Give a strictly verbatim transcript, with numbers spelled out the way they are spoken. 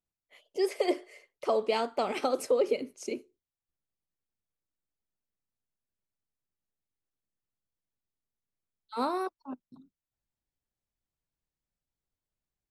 就是头不要动，然后搓眼睛。哦，